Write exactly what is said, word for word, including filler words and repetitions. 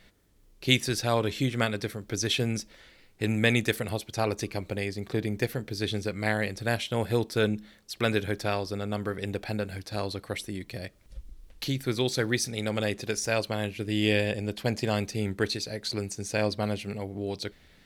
Keith has held a huge amount of different positions in many different hospitality companies, including different positions at Marriott International, Hilton, Splendid Hotels, and a number of independent hotels across the U K. Keith was also recently nominated as Sales Manager of the Year in the twenty nineteen British Excellence in Sales Management Awards.